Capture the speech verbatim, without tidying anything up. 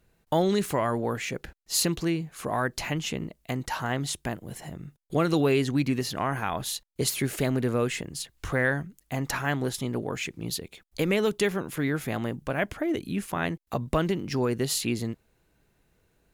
only for our worship, simply for our attention and time spent with Him. One of the ways we do this in our house is through family devotions, prayer, and time listening to worship music. It may look different for your family, but I pray that you find abundant joy this season